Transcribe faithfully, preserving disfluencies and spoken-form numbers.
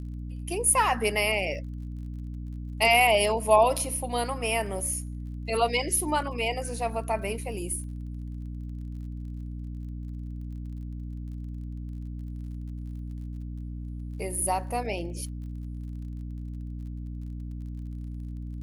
Quem sabe, né? É, eu volte fumando menos. Pelo menos fumando menos eu já vou estar bem feliz. Exatamente.